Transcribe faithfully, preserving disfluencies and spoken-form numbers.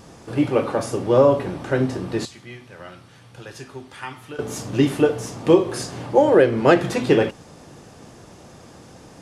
People across the world can print and distribute their own political pamphlets, leaflets, books, or in my particular